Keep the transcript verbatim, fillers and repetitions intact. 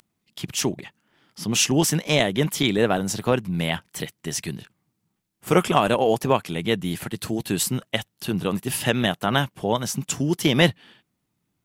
Kipchoge, som slo sin egen tidligere verdensrekord med tretti sekunder. For å klare å tilbakelegge de førtito tusen ett hundre nittifem meterne på nesten to timer,